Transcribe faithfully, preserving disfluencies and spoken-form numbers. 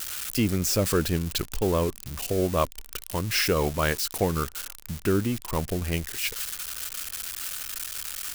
It even suffered him to pull out and hold up on show by its corner a dirty, crumpled handkerchief.